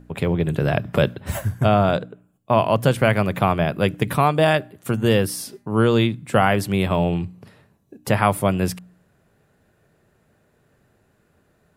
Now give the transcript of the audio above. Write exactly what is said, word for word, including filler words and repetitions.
Okay, we'll get into that. But uh, I'll, I'll touch back on the combat. Like, the combat for this really drives me home to how fun this